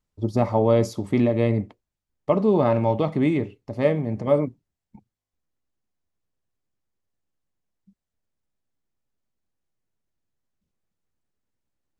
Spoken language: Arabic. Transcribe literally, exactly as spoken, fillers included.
دكتور زي حواس وفي الاجانب. برضو يعني موضوع كبير، انت فاهم انت ما.